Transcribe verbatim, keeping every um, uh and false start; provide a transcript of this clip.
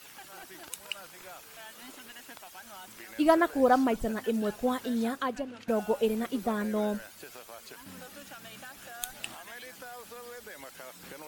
Igana kura maita na imwe kwa inya aja ndogo iri na ithano.